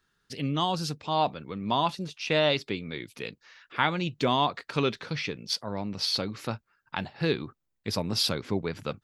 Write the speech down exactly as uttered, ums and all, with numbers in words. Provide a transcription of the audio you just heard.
In Niles' apartment, when Martin's chair is being moved in, how many dark coloured cushions are on the sofa, and who is on the sofa with them?